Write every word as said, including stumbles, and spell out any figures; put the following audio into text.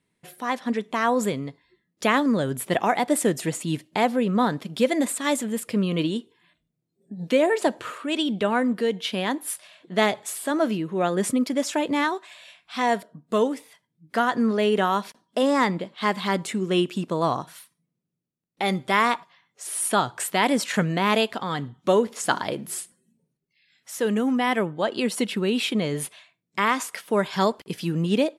five hundred thousand downloads that our episodes receive every month, given the size of this community, there's a pretty darn good chance that some of you who are listening to this right now have both gotten laid off and have had to lay people off. And that sucks. That is traumatic on both sides. So no matter what your situation is, ask for help if you need it.